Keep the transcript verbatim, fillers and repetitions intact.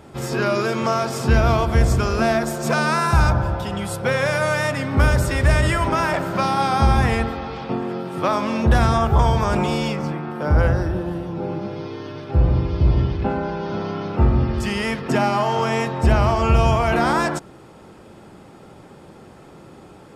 Telling myself it's the last time. Can you spare any mercy that you might find? If I'm down on my knees again, deep down, way down, Lord, I